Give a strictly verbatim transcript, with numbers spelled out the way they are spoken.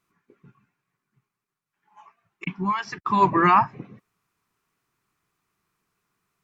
It was a cobra!